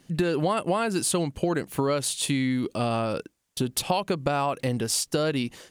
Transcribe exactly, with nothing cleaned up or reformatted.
do, why why is it so important for us to uh, to talk about and to study